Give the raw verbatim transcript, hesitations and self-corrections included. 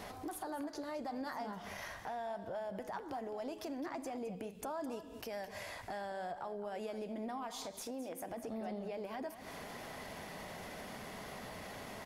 مثلا مثل هيدا النقد آه بتقبله، ولكن النقد يلي بيطالك آه او يلي من نوع الشتيمه اذا بدك، يلي هدف